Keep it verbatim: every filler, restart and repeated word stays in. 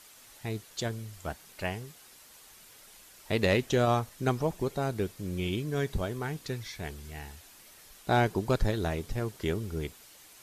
hai chân và trán. Hãy để cho năm vóc của ta được nghỉ ngơi thoải mái trên sàn nhà. Ta cũng có thể lạy theo kiểu người